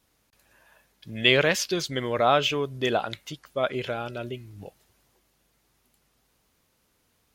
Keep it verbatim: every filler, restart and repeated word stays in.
Ne restis memoraĵo de la antikva irana lingvo.